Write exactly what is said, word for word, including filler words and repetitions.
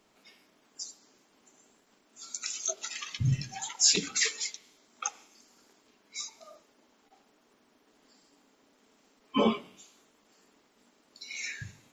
صفر.